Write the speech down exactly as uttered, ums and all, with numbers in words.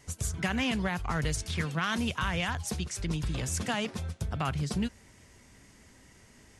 Ghanaian rap artist Kirani Ayat speaks to me via Skype about his new